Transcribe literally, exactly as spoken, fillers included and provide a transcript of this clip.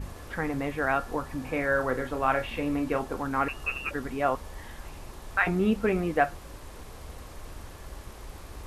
trying to measure up or compare, where there's a lot of shame and guilt that we're not everybody else. By me putting these up